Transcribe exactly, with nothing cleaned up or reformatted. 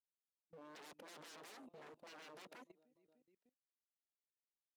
महात्मा गांधी महात्मा गांधी पे